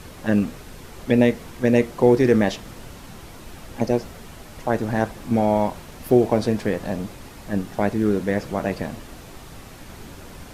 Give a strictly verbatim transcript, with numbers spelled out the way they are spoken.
and when I when I go to the match, I just try to have more full concentrate and and try to do the best what I can.